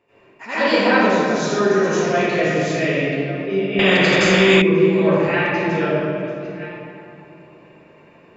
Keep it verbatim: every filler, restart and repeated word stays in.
How do you have a, a surgical strike, as you say, in a community where people are packed into